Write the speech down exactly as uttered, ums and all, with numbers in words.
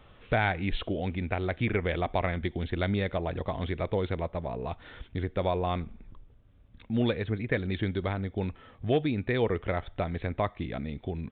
pääisku onkin tällä kirveellä parempi kuin sillä miekalla, joka on sillä toisella tavalla. Niin sitten tavallaan mulle esimerkiksi itselleni syntyi vähän niin kuin WoWin teorycraftaamisen takia niin kuin